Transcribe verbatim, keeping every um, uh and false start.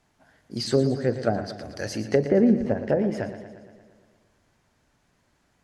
y soy mujer trans, puta, así te, te avisan, te avisan.